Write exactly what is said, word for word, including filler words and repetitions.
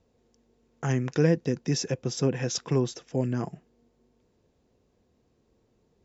I'm glad that this episode has closed for now.